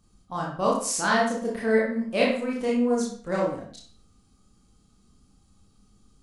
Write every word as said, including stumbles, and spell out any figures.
On both sides of the curtain, everything was brilliant.